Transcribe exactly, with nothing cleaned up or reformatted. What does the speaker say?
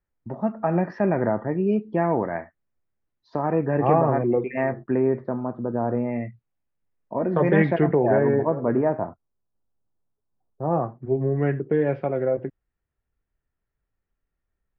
बहुत अलग सा लग रहा था कि ये क्या हो रहा है। सारे घर के हाँ बाहर मतलब निकले हैं, प्लेट चम्मच बजा रहे हैं, और सब बिना शर्म एकजुट हो के यार, वो गए। बहुत बढ़िया था। हाँ वो मूवमेंट पे ऐसा लग रहा था